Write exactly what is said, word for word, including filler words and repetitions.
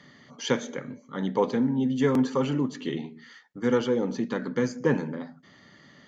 Przedtem ani potem nie widziałem twarzy ludzkiej, wyrażającej tak bezdenne